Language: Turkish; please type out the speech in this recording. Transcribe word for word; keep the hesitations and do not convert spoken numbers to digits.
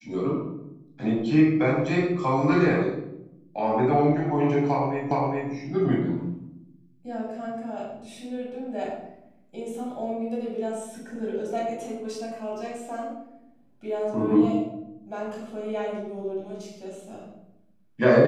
düşünüyorum. Hani ki bence kalınır yani. A V M'de on gün boyunca kalmayı kalmayı düşünür müydün? Ya kanka düşünürdüm de insan on günde de biraz sıkılır. Özellikle tek başına kalacaksan biraz Hı hı. böyle ben kafayı yer gibi olurdum açıkçası. Ya